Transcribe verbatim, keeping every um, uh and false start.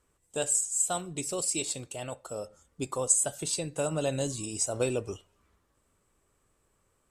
Thus, some dissociation can occur because sufficient thermal energy is available.